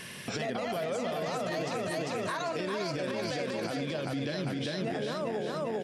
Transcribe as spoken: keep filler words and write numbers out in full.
I think I'm like, I don't know. You gotta be dangerous. No, no.